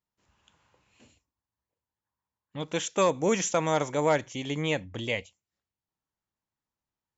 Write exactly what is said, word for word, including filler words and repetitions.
ну ты что будешь со мной разговаривать или нет блядь